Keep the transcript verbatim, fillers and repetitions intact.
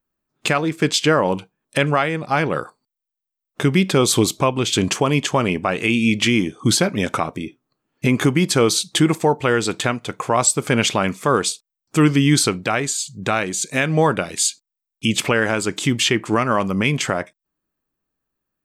Callie Fitzgerald, and Ryan Eiler. Cubitos was published in twenty twenty by A E G, who sent me a copy. In Cubitos, two to four players attempt to cross the finish line first through the use of dice, dice, and more dice. Each player has a cube-shaped runner on the main track